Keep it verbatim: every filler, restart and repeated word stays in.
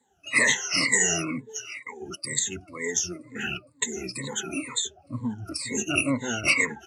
Usted sí, pues, que es de los míos. Sí.